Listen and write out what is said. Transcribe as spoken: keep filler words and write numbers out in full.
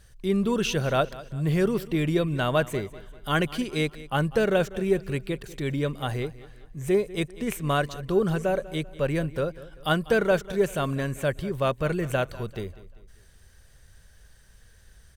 इंदूर शहरात नेहरू स्टेडियम नावाचे आणखी एक आंतरराष्ट्रीय क्रिकेट स्टेडियम आहे, जे एकतीस मार्च दोन हजार एक पर्यंत आंतरराष्ट्रीय सामन्यांसाठी वापरले जात होते.